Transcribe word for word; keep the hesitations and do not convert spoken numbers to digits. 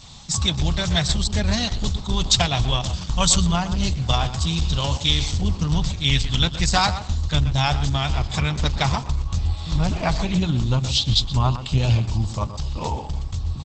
इसके वोटर महसूस कर रहे हैं खुद को छला हुआ। और सुनवाई में एक बातचीत रॉ के पूर्व प्रमुख एस दुलत के साथ कंधार विमान अपहरण पर कहा, मैंने आखिर यह लफ्ज इस्तेमाल किया है गुफा, तो